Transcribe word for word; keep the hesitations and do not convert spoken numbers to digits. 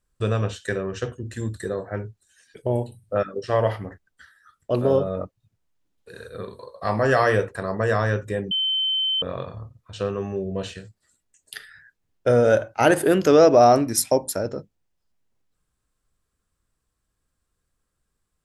نمش كده وشكله كيوت كده وحلو. اه. آه، وشعره احمر. الله. آه، آه، عمال يعيط، كان عمال يعيط جامد عشان امه ماشيه. آه عارف امتى بقى بقى عندي صحاب ساعتها؟